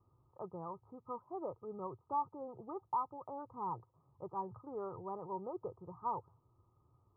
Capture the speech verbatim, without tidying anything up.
A bill to prohibit remote stalking with Apple AirTags. It's unclear when it will make it to the House.